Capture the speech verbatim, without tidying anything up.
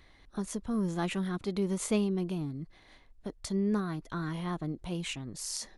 I suppose I shall have to do the same again, but tonight I haven't patience.